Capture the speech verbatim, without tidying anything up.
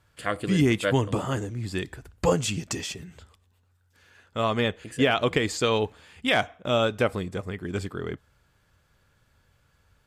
calculated. V H one Behind the Music, the Bungie edition. Oh man, exactly. Yeah. Okay, so yeah, uh, definitely, definitely agree. That's a great way.